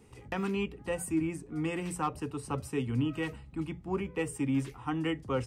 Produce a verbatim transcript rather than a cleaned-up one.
lemonade test series मेरे हिसाब से तो सबसे यूनिक है, क्योंकि पूरी टेस्ट सीरीज हंड्रेड परसेंट